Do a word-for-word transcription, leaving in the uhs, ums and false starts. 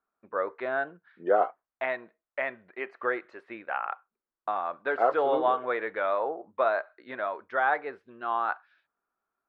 broken. Yeah. And and it's great to see that. Um, there's Absolutely. still a long way to go, but, you know, drag is not